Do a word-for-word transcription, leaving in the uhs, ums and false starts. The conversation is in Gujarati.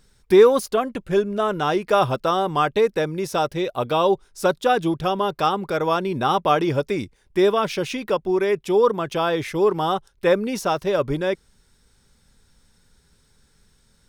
તેઓ સ્ટંટ ફિલ્મના નાયિકા હતાં માટે તેમની સાથે અગાઉ સચ્ચા જૂઠામાં કામ કરવાની ના પાડી હતી તેવા શશિ કપૂરે ચોર મચાયે શોરમાં તેમની સાથે અભિનય